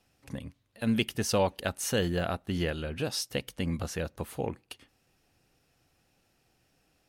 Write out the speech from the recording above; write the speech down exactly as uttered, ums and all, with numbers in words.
En viktig sak att säga att det gäller rösttäckning baserat på folk